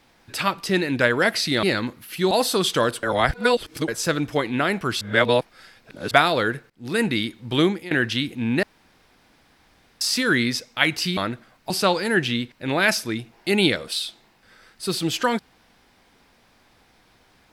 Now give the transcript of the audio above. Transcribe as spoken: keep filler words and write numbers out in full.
Top ten in Direction fuel also starts at seven point nine percent. Ballard, Linde, Bloom Energy, Net, Ceres, I T, Allcell Energy, and lastly, Ineos. So some strong